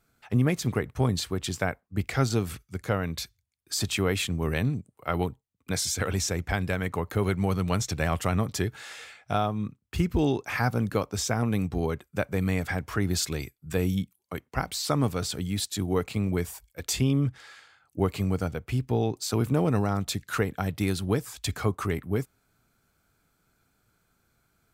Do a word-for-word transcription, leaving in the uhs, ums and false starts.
And you made some great points, which is that because of the current situation we're in, I won't necessarily say pandemic or COVID more than once today, I'll try not to, um, people haven't got the sounding board that they may have had previously. They, perhaps some of us are used to working with a team, working with other people, so we've no one around to create ideas with, to co-create with.